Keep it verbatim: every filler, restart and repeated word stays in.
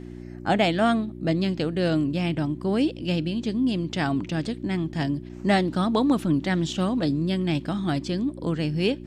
Ở Đài Loan, bệnh nhân tiểu đường giai đoạn cuối gây biến chứng nghiêm trọng cho chức năng thận, nên có bốn mươi phần trăm số bệnh nhân này có hội chứng ure huyết.